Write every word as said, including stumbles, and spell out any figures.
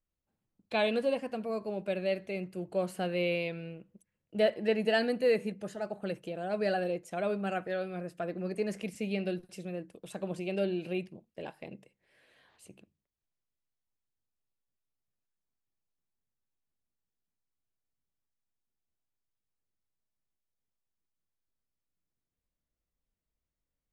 Claro, y no te deja tampoco como perderte en tu cosa de, mm, de, de literalmente decir, pues ahora cojo la izquierda, ahora voy a la derecha, ahora voy más rápido, ahora voy más despacio. Como que tienes que ir siguiendo el chisme del, tu- o sea, como siguiendo el ritmo de la gente. Así que,